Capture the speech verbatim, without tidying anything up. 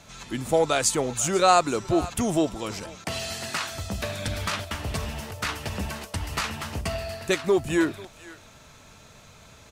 Une fondation durable pour tous vos projets. Technopieux.